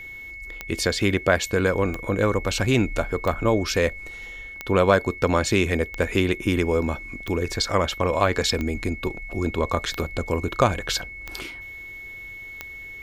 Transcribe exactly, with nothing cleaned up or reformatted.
Itse asiassa hiilipäästöille on, on Euroopassa hinta, joka nousee, tulee vaikuttamaan siihen, että hiili, hiilivoima tulee itse asiassa alas paljon aikaisemminkin tu, kuin tuo kaksituhattakolmekymmentäkahdeksan.